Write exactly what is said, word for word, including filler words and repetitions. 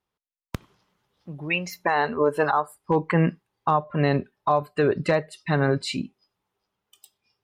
Greenspan was an outspoken opponent of the death penalty.